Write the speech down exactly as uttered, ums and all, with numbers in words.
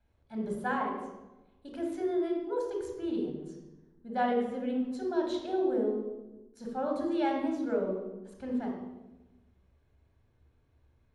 And besides, he considered it most expedient, without exhibiting too much ill will, to follow to the end his role as confederate.